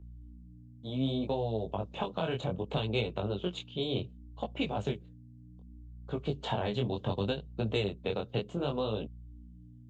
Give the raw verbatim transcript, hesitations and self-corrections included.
이거 맛 평가를 잘 못하는 게 나는 솔직히 커피 맛을 그렇게 잘 알진 못하거든? 근데 내가 베트남은